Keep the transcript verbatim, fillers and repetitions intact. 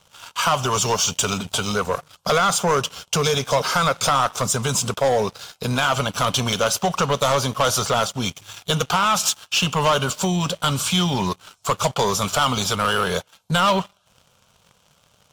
have the resources to, to deliver. My last word to a lady called Hannah Clark from Saint Vincent de Paul in Navan in County Meath. I spoke to her about the housing crisis last week. In the past, she provided food and fuel for couples and families in her area. Now,